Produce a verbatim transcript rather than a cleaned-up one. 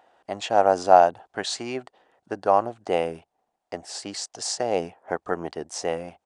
And Shahrazad perceived the dawn of day and ceased to say her permitted say.